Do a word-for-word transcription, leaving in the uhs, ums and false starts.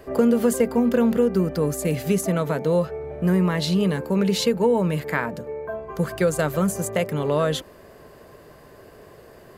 Quando você compra um produto ou serviço inovador, não imagina como ele chegou ao mercado, porque os avanços tecnológicos